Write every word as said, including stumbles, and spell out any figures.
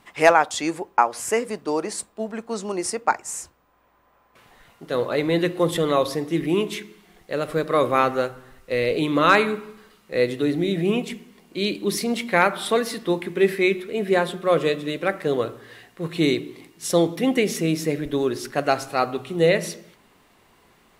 relativo aos servidores públicos municipais. Então, a emenda constitucional cento e vinte, ela foi aprovada é, em maio é, de dois mil e vinte e o sindicato solicitou que o prefeito enviasse um projeto de lei para a Câmara, porque são trinta e seis servidores cadastrados do Quines